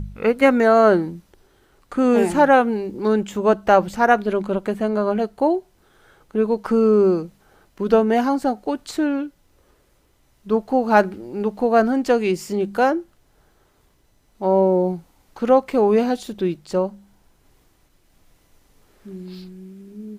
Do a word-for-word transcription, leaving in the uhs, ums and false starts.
왜냐면 그 네. 사람은 죽었다. 사람들은 그렇게 생각을 했고 그리고 그 무덤에 항상 꽃을 놓고 간, 놓고 간 흔적이 있으니까 어 그렇게 오해할 수도 있죠. 음...